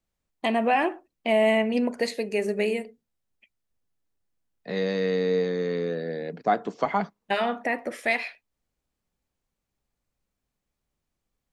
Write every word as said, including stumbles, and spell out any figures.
انا بقى آه مين مكتشف الجاذبية؟ آه بتاع التفاحة. اه، بتاع التفاح.